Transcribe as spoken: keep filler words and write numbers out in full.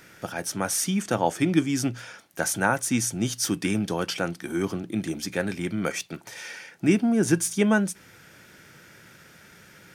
bereits massiv darauf hingewiesen, dass Nazis nicht zu dem Deutschland gehören, in dem sie gerne leben möchten. Neben mir sitzt jemand,